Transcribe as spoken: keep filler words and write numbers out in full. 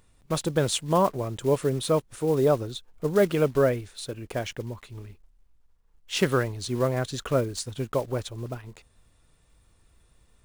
Must have been a smart one to offer himself before the others. A regular brave, said Lukashka mockingly, shivering as he wrung out his clothes that had got wet on the bank.